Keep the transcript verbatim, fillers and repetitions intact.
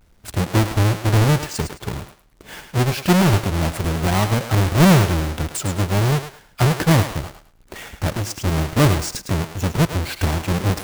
auf dem Oper- oder Liedsektor. Ihre Stimme hat im Laufe der Jahre an Hören dazu gewonnen, am Körper. Da ist jemand längst im Subrittenstadium